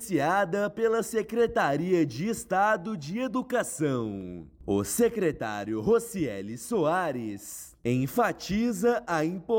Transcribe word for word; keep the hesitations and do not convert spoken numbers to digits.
iniciada pela Secretaria de Estado de Educação. O secretário Rocieli Soares enfatiza a importância